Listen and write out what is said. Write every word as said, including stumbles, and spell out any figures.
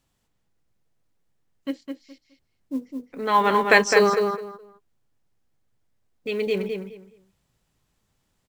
No, ma non penso. Dimmi, dimmi, dimmi.